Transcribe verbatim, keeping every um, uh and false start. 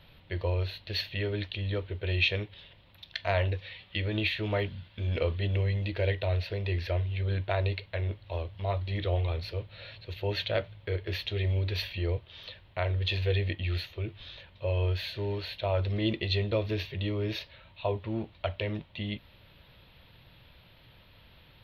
because this fear will kill your preparation. And even if you might uh, be knowing the correct answer in the exam, you will panic and uh, mark the wrong answer. So first step uh, is to remove this fear, and which is very useful. Uh, so start the main agenda of this video is how to attempt the